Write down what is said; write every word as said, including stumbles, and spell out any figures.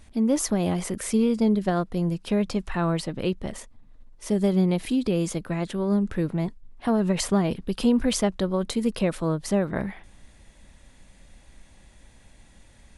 In this way, I succeeded in developing the curative powers of Apis, so that in a few days a gradual improvement, however slight, became perceptible to the careful observer.